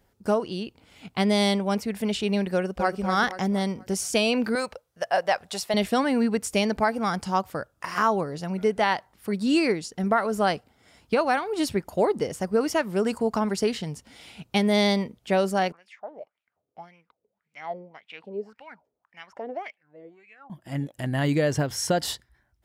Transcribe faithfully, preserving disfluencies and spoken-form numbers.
go eat. And then once we would finish eating, we would go to the parking, the parking lot. And then the same group th- that just finished filming, we would stay in the parking lot and talk for hours. And we did that for years. And Bart was like, yo, why don't we just record this? Like, we always have really cool conversations. And then Joe's like, let's try it. And now Jake and Eve was born. And that was kind of it. There you go. And and now you guys have such